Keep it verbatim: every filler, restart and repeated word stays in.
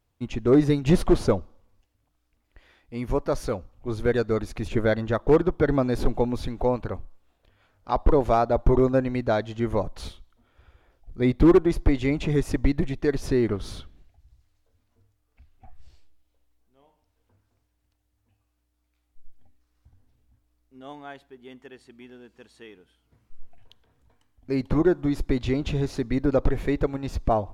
vinte e dois em discussão. Em votação, os vereadores que estiverem de acordo permaneçam como se encontram. Aprovada por unanimidade de votos. Leitura do expediente recebido de terceiros. Não. Não há expediente recebido de terceiros. Leitura do expediente recebido da prefeita municipal.